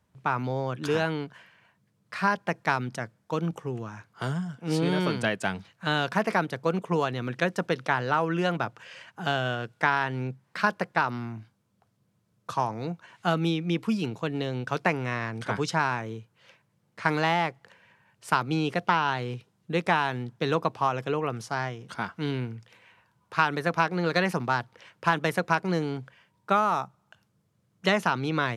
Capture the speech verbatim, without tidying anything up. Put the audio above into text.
ปราโมชเรื่องฆาตกรรมจากก้นครัวชื่อน่าสนใจจังฆาตกรรมจากก้นครัวเนี่ยมันก็จะเป็นการเล่าเรื่องแบบการฆาตกรรมของเอ่อมีมีผู้หญิงคนนึงเขาแต่งงานกับผู้ชายครั้งแรกสามีก็ตายด้วยการเป็นโรคกระเพาะแล้วก็โรคลำไส้อืมผ่านไปสักพักนึงแล้วก็ได้สมบัติผ่านไปสักพักนึงก็ได้สามีใหม่